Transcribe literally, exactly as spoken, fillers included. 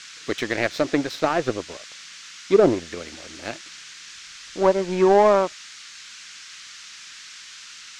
but you're going to have something the size of a book. You don't need to do any more than that. What is your